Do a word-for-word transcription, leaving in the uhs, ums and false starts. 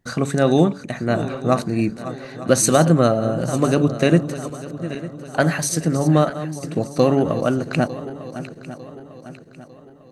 دخلوا فينا جون احنا هنعرف نجيب. بس بعد ما هما جابوا التالت انا حسيت ان هما اتوتروا او قال لك لا